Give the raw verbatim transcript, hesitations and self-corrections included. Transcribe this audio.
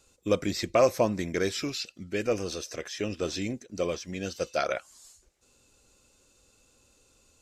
La principal font d'ingressos ve de les extraccions de zinc de les mines de Tara.